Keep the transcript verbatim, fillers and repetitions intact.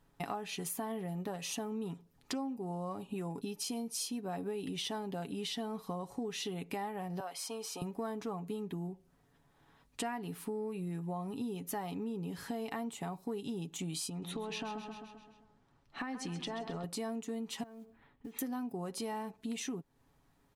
二十三人的生命。中国有一千七百位以上的医生和护士感染了新型冠状病毒。扎里夫与王毅在慕尼黑安全会议举行磋商。海吉扎德将军称，伊斯兰国家必须